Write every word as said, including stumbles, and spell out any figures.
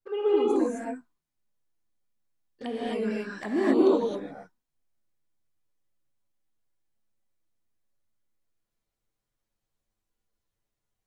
A mí no me gusta. La de... A mí no me gusta.